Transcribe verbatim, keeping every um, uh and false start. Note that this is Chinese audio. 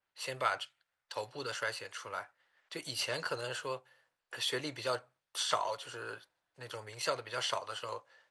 先把头部的衰减出来。就以前可能说学历比较少，就是那种名校的比较少的时候，